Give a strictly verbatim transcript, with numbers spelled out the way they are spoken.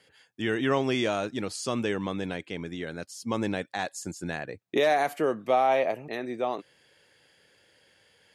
Your your only uh, you know Sunday or Monday night game of the year, and that's Monday night at Cincinnati. Yeah, after a bye, I don't Andy Dalton.